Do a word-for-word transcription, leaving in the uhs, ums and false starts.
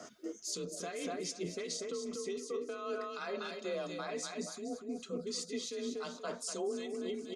Zurzeit ist die Festung Silberberg eine der meistbesuchten touristischen Attraktionen im